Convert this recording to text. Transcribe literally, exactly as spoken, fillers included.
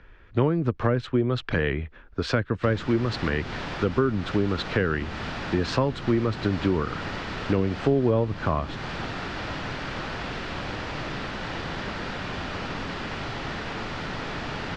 Knowing the price we must pay, the sacrifice we must make, the burdens we must carry, the assaults we must endure, knowing full well the cost.